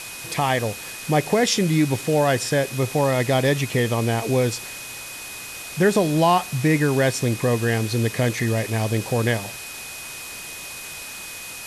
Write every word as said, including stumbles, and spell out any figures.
title. My question to you before I said before I got educated on that was, there's a lot bigger wrestling programs in the country right now than Cornell.